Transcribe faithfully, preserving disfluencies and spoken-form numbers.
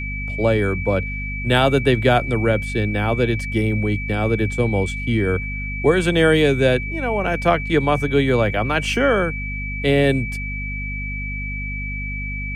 player. But now that they've gotten the reps in, now that it's game week, now that it's almost here, where's an area that, you know, when I talked to you a month ago, you're like, I'm not sure. And